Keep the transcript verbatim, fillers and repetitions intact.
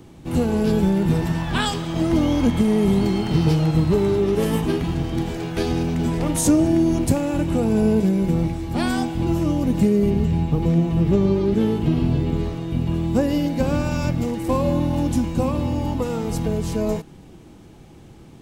Out the road again, down the road again. I'm so tired of crying and I'm out the road again. I'm on the road again. I ain't got no phone to call my special